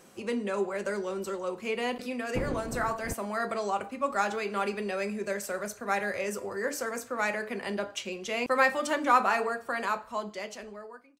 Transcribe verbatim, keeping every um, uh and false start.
even know where their loans are located. You know that your loans are out there somewhere, but a lot of people graduate not even knowing who their service provider is, or your service provider can end up changing. For my full-time job, I work for an app called Ditch, and we're working